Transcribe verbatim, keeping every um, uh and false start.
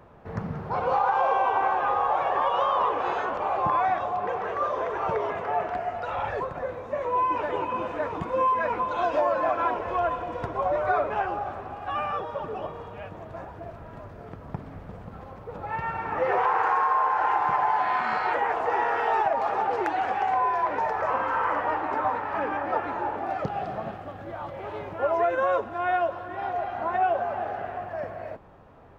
Niall! Niall!